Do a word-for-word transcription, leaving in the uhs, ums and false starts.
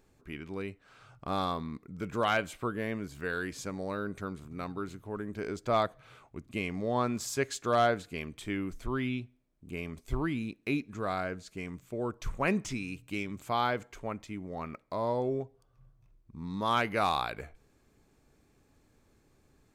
repeatedly. Um, the drives per game is very similar in terms of numbers, according to IzTalk, with game one, six drives, game two, three, game three, eight drives, game four, twenty, game five, twenty-one. Oh my God.